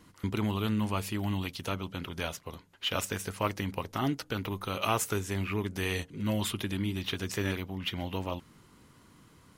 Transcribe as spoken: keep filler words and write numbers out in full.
În primul rând, nu va fi unul echitabil pentru diaspora. Și asta este foarte important, pentru că astăzi, în jur de nouă sute de mii de cetățeni ai Republicii Moldova